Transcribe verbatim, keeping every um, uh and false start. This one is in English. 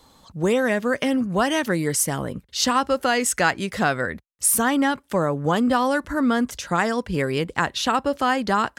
Wherever and whatever you're selling, Shopify's got you covered. Sign up for a one dollar per month trial period at shopify dot